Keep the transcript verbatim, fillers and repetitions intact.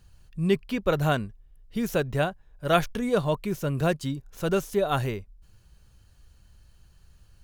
निक्की प्रधान ही सध्या राष्ट्रीय हॉकी संघाची सदस्य आहे.